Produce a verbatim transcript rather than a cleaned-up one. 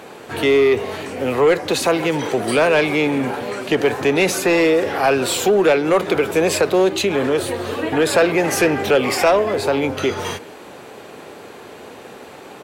Que Roberto es alguien popular, alguien que pertenece al sur, al norte, pertenece a todo Chile, no es, no es alguien centralizado, es alguien que